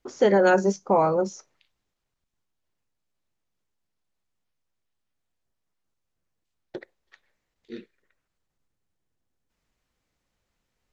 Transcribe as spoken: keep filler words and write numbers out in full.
Pulseira nas escolas.